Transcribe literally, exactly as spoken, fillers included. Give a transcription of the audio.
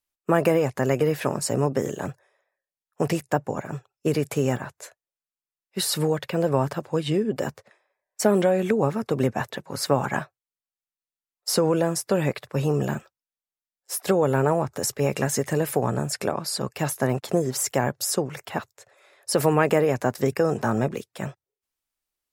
Margareta lägger ifrån sig mobilen. Hon tittar på den, irriterat. Hur svårt kan det vara att ha på ljudet? Sandra har ju lovat att bli bättre på att svara. Solen står högt på himlen. Strålarna återspeglas i telefonens glas och kastar en knivskarp solkatt, så får Margareta att vika undan med blicken.